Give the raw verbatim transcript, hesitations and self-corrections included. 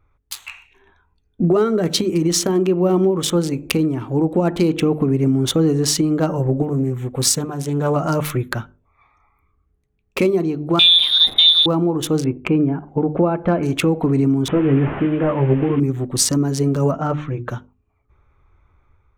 Ggwanga ki erisangibwamu olusozi Kenya olukwata ekyokubiri mu nsozi ezisinga obugulumivu ku ssemazinga wa Africa? Kenya ly'eggwanga olusozi Kenya olukwata ekyokubiri mu nsozi ezisinga obugulumivu ku ssemazinga wa Africa.